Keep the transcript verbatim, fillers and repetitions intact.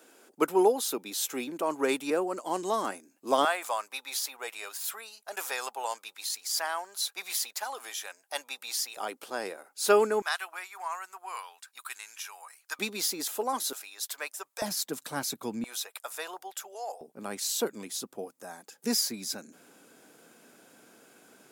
but will also be streamed on radio and online, live on B B C Radio three and available on B B C Sounds, B B C Television and B B C iPlayer. So no matter where you are in the world, you can enjoy. The B B C's philosophy is to make the best of classical music available to all, and I certainly support that. This season,